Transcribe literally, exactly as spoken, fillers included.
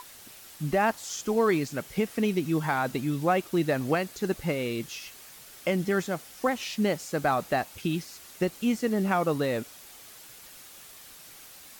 that story is an epiphany that you had that you likely then went to the page, and there's a freshness about that piece that isn't in How to Live.